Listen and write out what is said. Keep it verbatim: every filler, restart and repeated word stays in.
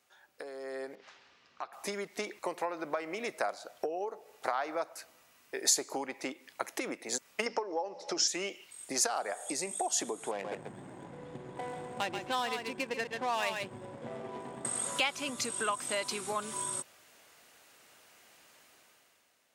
uh, activity controlled by militaries or private uh, security activities. People want to see this area. It's impossible to enter. I decided to give it a try. Getting to Block thirty-one